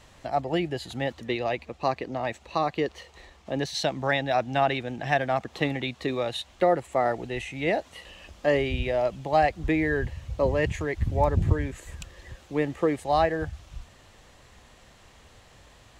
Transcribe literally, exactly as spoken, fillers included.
Now, I believe this is meant to be like a pocket knife pocket, and this is something brand new. I've not even had an opportunity to uh, start a fire with this yet. A uh, Blackbeard electric waterproof windproof lighter.